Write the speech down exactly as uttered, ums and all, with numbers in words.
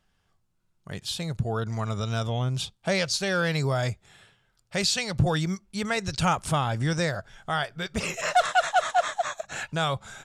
Wait, Singapore isn't one of the Netherlands. Hey, it's there anyway. Hey, Singapore, you you made the top five. You're there. All right. But no,